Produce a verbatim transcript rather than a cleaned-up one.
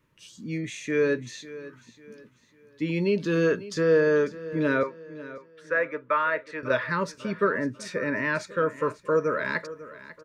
you should. Do you need to to you know say goodbye to the housekeeper and and ask her for further access?